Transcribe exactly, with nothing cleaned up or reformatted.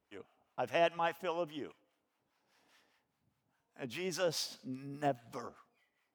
you. I've had my fill of you. And Jesus never